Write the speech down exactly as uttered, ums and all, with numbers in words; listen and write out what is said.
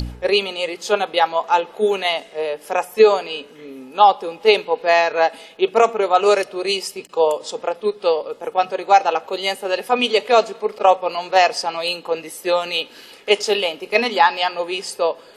Rimini Riccione abbiamo alcune eh, frazioni mh, note un tempo per il proprio valore turistico, soprattutto per quanto riguarda l'accoglienza delle famiglie, che oggi purtroppo non versano in condizioni eccellenti, che negli anni hanno visto